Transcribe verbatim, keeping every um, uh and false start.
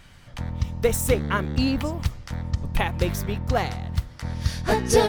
They say I'm evil, but Pat makes me glad.